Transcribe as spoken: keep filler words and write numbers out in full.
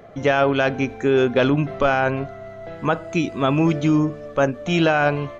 jauh lagi ke Galumpang, Maki Mamuju, Pantilang,